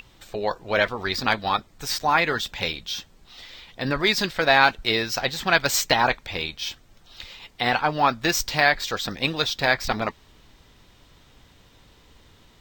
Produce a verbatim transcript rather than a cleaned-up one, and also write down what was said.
for whatever reason, I want the sliders page. And the reason for that is I just want to have a static page. And I want this text or some English text. I'm going to